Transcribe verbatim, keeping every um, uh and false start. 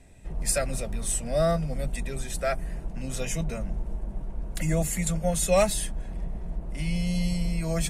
está nos abençoando, o momento de Deus está nos ajudando. E eu fiz um consórcio e hoje